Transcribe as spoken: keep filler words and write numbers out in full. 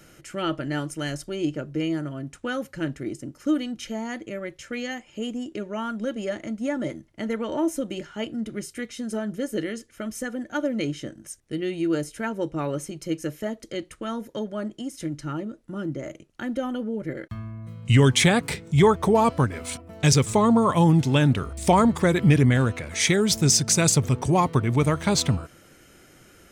Trump announced last week a ban on twelve countries, including Chad, Eritrea, Haiti, Iran, Libya, and Yemen. And there will also be heightened restrictions on visitors from seven other nations. The new U S travel policy takes effect at twelve oh one Eastern Time, Monday. I'm Donna Warder. Your check, your cooperative. As a farmer-owned lender, Farm Credit Mid-America shares the success of the cooperative with our customers.